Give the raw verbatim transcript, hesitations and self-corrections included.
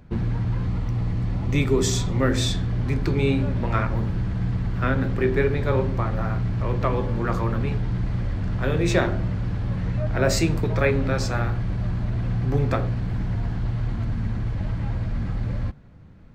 Digos, Mers, dito mi mangaon. Ha, nag-prepare mi karon para taon-taon mula ka nami. Ano ni siya? alas singko treinta sa buntag.